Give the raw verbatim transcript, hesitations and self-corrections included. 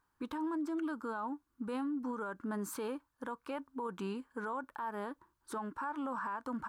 बिथांमोनजों लोगोआव बेम बुरड मोनसे रकेट बडी रड आरो जंफार लहा दंफायो।